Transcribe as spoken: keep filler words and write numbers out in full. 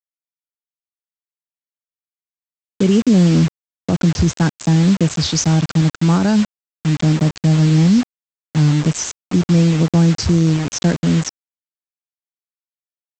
Good evening. Welcome to Stop Sign. This is Shisada Kanakamata. I'm joined by Jillian. Um, this evening we're going to start things